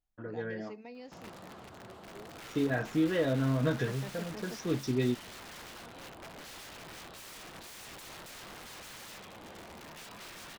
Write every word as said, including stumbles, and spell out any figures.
por lo que Yo soy veo. mañosita. Sí, así veo, no, no te gusta mucho el sushi, que